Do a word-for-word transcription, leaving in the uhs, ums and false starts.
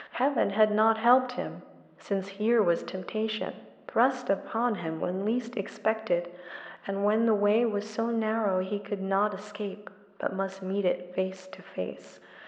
Heaven had not helped him, since here was temptation, thrust upon him when least expected, and when the way was so narrow he could not escape, but must meet it face to face.